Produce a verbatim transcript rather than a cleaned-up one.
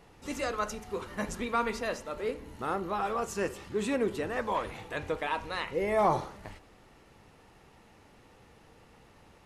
dvacet čtyři. Zbývá mi šest, a ty? Mám dvacet dva. Doženu tě, neboj. Tentokrát ne. Jo.